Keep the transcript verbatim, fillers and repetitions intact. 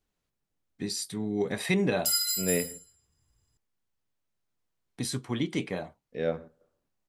Bist du Erfinder? Nee. Bist du Politiker? Ja.